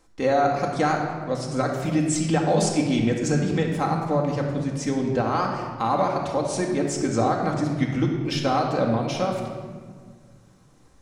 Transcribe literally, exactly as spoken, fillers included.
Der hat ja, du hast gesagt, viele Ziele ausgegeben. Jetzt ist er nicht mehr in verantwortlicher Position da, aber hat trotzdem jetzt gesagt, nach diesem geglückten Start der Mannschaft,